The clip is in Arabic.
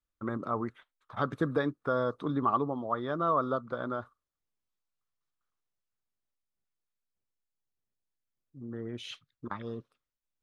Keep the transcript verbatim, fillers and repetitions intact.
تمام قوي. تحب تبدأ انت تقول لي معلومة معينة ولا أبدأ انا؟ ماشي معاك.